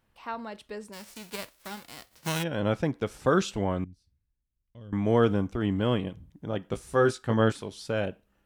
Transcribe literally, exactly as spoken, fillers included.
how much business you get from it. Oh yeah, and I think the first ones are more than three million. Like the first commercial set